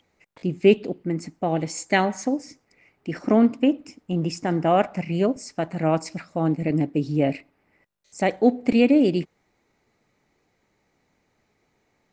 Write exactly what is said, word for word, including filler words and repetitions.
die wet op munisipale stelsels, die grondwet en die standaardreëls wat raadsvergaderinge beheer. Sy optrede het die